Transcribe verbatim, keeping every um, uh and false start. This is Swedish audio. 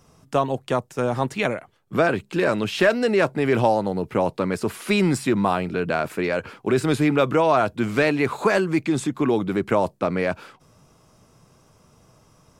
och att eh, hantera det. Verkligen, och känner ni att ni vill ha någon att prata med så finns ju Mindler där för er. Och det som är så himla bra är att du väljer själv vilken psykolog du vill prata med.